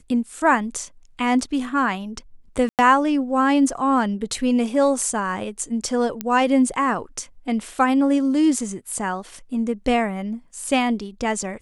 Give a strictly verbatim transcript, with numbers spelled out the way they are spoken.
In front and behind, the valley winds on between the hillsides until it widens out and finally loses itself in the barren, sandy desert.